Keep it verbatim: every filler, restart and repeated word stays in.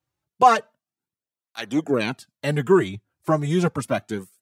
But I do grant and agree from a user perspective,